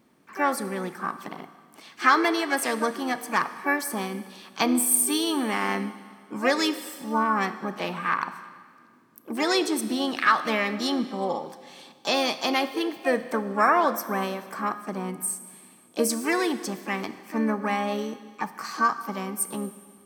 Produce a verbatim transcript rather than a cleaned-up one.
Girls are really confident. How many of us are looking up to that person and seeing them really flaunt what they have? Really just being out there and being bold. And, and I think that the world's way of confidence is really different from the way of confidence in